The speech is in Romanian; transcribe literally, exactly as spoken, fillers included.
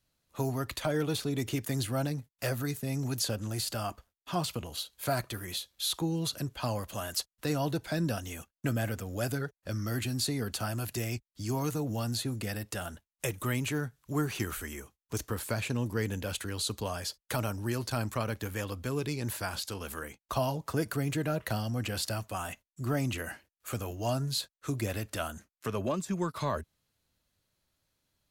who work tirelessly to keep things running, everything would suddenly stop. Hospitals, factories, schools, and power plants, they all depend on you. No matter the weather, emergency, or time of day, you're the ones who get it done. At Grainger, we're here for you with professional-grade industrial supplies. Count on real-time product availability and fast delivery. Call, click Grainger dot com, or just stop by. Grainger, for the ones who get it done. For the ones who work hard